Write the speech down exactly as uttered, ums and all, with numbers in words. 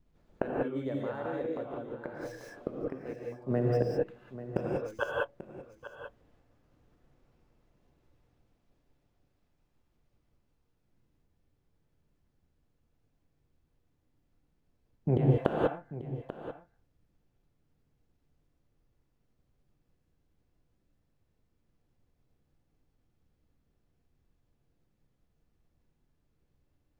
Voy a llamar el Lucas, menos, menos. Ya está, ya está.